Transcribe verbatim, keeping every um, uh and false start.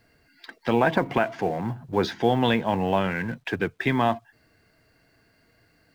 The latter platform was formerly on loan to the Pima